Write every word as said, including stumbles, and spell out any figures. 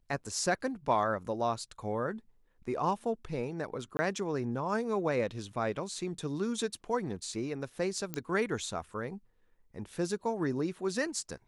At the second bar of the lost chord, the awful pain that was gradually gnawing away at his vitals seemed to lose its poignancy in the face of the greater suffering, and physical relief was instant.